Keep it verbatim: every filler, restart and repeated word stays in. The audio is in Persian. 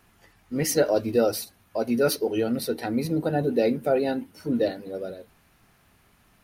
مثل آدیداس، آدیداس اقیانوس را تمیز میکند و در این فرآیند پول در میآورد.